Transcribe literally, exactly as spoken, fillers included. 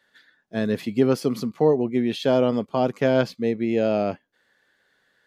And if you give us some support, we'll give you a shout out on the podcast. Maybe uh,